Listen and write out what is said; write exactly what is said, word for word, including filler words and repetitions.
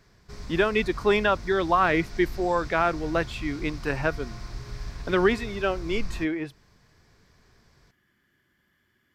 You don't need to clean up your life before God will let you into heaven. And the reason you don't need to is